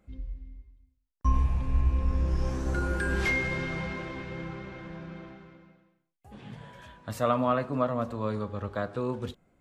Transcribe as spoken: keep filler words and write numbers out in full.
Assalamualaikum warahmatullahi wabarakatuh.